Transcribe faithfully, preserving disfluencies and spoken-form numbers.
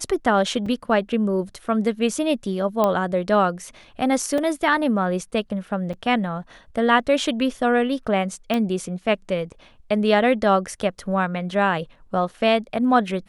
hospital should be quite removed from the vicinity of all other dogs, and as soon as the animal is taken from the kennel, the latter should be thoroughly cleansed and disinfected, and the other dogs kept warm and dry, well fed and moderately